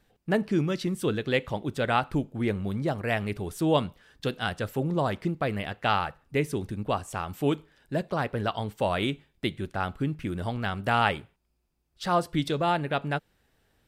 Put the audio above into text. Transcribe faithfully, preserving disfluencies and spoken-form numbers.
นั่นคือเมื่อชิ้นส่วนเล็กๆของอุจจาระถูกเหวี่ยงหมุนอย่างแรงในโถส้วมจนอาจจะฟุ้งลอยขึ้นไปในอากาศได้สูงถึงกว่าสามฟุตและกลายเป็นละอองฝอยติดอยู่ตามพื้นผิวในห้องน้ำได้ชาร์ลส์ พีเจอร์บ้านนะครับนัก